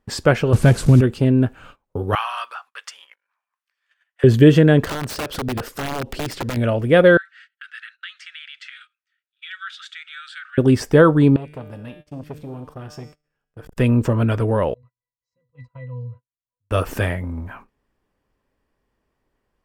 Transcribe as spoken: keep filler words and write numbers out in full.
special effects wonderkin Rob Bottin. His vision and concepts will be the final piece to bring it all together, and then in nineteen eighty-two, Universal Studios would release their remake of the nineteen fifty-one classic The Thing from Another World, simply titled The Thing.